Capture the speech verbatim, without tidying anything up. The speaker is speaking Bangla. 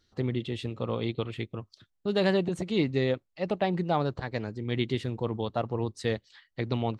মেডিটেশন করো, এই করো সেই করো। তো দেখা যাইতেছে কি যে এত টাইম কিন্তু আমাদের থাকে না যে মেডিটেশন করব, তারপর হচ্ছে একদম মনকে